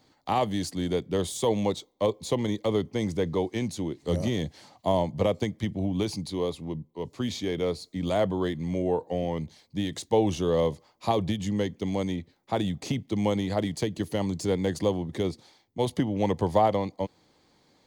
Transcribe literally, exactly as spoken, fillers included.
obviously that there's so much, uh, so many other things that go into it yeah. again. Um, but I think people who listen to us would appreciate us elaborating more on the exposure of how did you make the money? How do you keep the money? How do you take your family to that next level? Because most people want to provide on, on